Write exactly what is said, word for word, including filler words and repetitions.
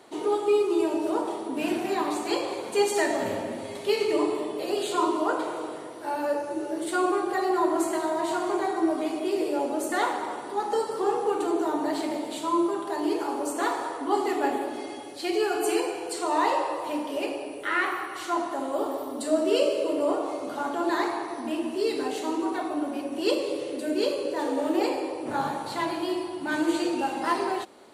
প্রতিনিয়ত বের হয়ে আসতে চেষ্টা করে। কিন্তু এই সংকট সংকটকালীন অবস্থা বা সংকটাপন্ন ব্যক্তির এই অবস্থা কতক্ষণ পর্যন্ত আমরা সেটাকে সংকটকালীন অবস্থা বলতে পারি? সেটি হচ্ছে ছয় থেকে আট সপ্তাহ যদি কোনো ঘটনায় ব্যক্তি বা সংকটাপন্ন ব্যক্তি যদি তার মনে বা শারীরিক, মানসিক বা পারিবারিক